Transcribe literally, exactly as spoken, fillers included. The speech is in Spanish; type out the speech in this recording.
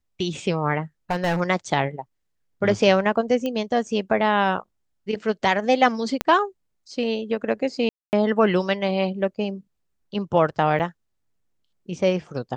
Altísimo, ¿verdad? Cuando es una charla. Pero si es Ujú. un acontecimiento así para disfrutar de la música, sí, yo creo que sí. El volumen es lo que im- importa, ¿verdad? Y se disfruta.